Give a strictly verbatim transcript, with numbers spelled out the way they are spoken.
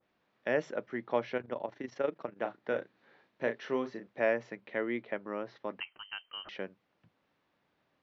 As a precaution, the officer conducted patrols in pairs and carried cameras for documentation.